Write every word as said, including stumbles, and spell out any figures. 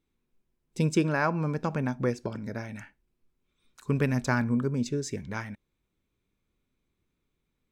จริงๆแล้วมันไม่ต้องเป็นนักเบสบอลก็ได้นะคุณเป็นอาจารย์คุณก็มีชื่อเสียงได้นะ